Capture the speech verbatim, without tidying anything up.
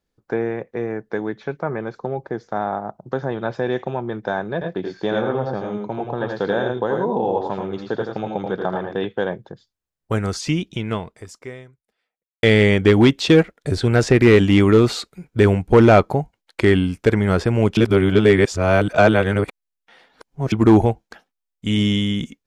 The, eh, The Witcher también es como que está, pues hay una serie como ambientada en Netflix. ¿Tiene relación como con la historia del juego o son historias como completamente diferentes? Bueno, sí y no. Es que eh, The Witcher es una serie de libros de un polaco que él terminó hace mucho. Les doy leer al, al área el brujo. Y